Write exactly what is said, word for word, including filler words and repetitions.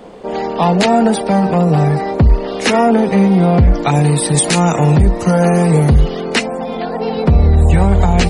I wanna spend my life drowning in your eyes is my only prayer. Your eyes